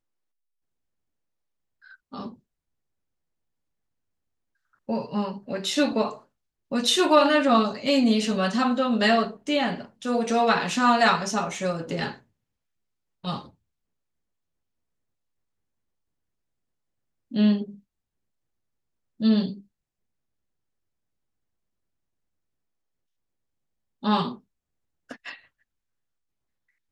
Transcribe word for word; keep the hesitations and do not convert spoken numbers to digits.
嗯，我嗯我去过，我去过那种印尼什么，他们都没有电的，就只有晚上两个小时有电。嗯嗯嗯嗯